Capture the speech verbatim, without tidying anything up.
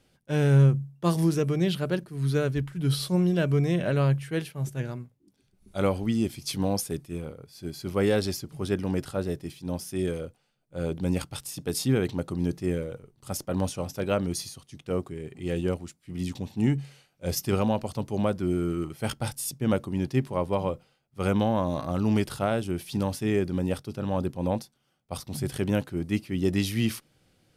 Heu, par vos abonnés, je rappelle que vous avez plus de cent mille abonnés à l'heure actuelle sur Instagram. Alors oui, effectivement, ça a été, euh, ce, ce voyage et ce projet de long métrage a été financé euh, euh, de manière participative avec ma communauté, euh, principalement sur Instagram, mais aussi sur TikTok et, et ailleurs où je publie du contenu. Euh, c'était vraiment important pour moi de faire participer ma communauté pour avoir euh, vraiment un, un long métrage financé de manière totalement indépendante, parce qu'on sait très bien que dès qu'il y a des Juifs